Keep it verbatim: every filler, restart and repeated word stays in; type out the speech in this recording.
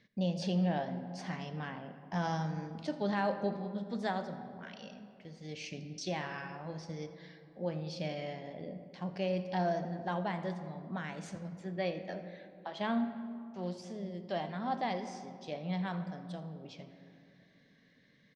年轻人才买，嗯，就不太不不不不知道怎么买耶，就是询价啊，或是问一些讨给呃老板这怎么卖什么之类的，好像不是对，然后再来是时间，因为他们可能中午以前